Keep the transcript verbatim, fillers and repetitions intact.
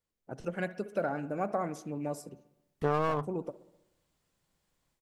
هتروح هناك تفطر عند مطعم اسمه المصري، بتاع اه. فول وطعمية.